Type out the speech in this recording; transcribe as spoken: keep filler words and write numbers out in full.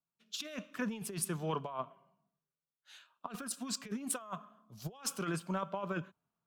ce credință este vorba? Altfel spus, credința voastră, le spunea Pavel,